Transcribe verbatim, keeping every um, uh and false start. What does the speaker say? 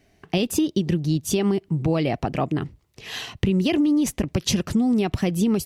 Эти и другие темы более подробно. Премьер-министр подчеркнул необходимость